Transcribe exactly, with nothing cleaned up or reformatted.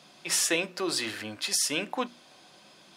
seiscentos e vinte e cinco